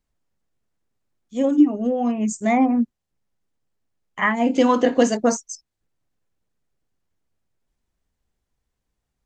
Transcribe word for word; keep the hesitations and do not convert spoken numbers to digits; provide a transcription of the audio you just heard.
reuniões, né? Aí tem outra coisa que eu,